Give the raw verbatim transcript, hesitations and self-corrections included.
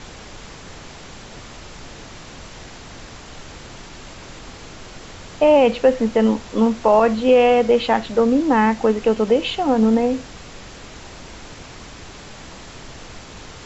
É, tipo assim, você não, não pode é, deixar te dominar, coisa que eu tô deixando, né?